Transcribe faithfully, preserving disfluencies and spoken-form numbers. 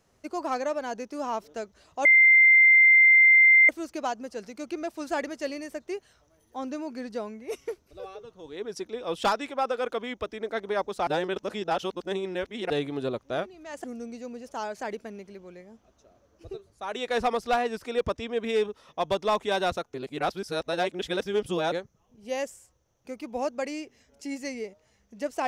देखो घाघरा बना देती हूँ हाफ तक और फिर उसके बाद में चलती हूँ, क्योंकि मैं फुल साड़ी में चल ही नहीं सकती, औंधे मुँह गिर जाऊंगी। मतलब आदत हो गई बेसिकली। और शादी के बाद अगर कभी पति ने कहा कि भाई आपको साड़ी मेरे तक ही दाश हो, तो नहीं भी जाएगी मुझे लगता है। नहीं, मैं ऐसा ढूंढूंगी जो मुझे साड़ी पहनने के लिए बोलेगा। अच्छा, मतलब साड़ी एक ऐसा मसला है जिसके लिए पति में भी अब बदलाव किया जा सकता है, लेकिन यस, क्योंकि बहुत बड़ी चीज़ है ये। जब